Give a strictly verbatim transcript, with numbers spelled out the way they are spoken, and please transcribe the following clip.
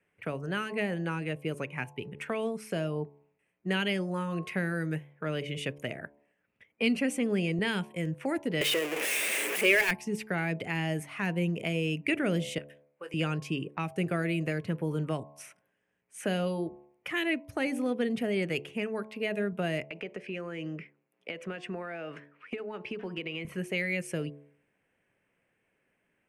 control the Naga, and the Naga feels like it has to be in control, so not a long-term relationship there. Interestingly enough, in fourth edition, they are actually described as having a good relationship with the Yuan-Ti, often guarding their temples and vaults. So, kind of plays a little bit into the idea they can work together, but I get the feeling it's much more of, we don't want people getting into this area, so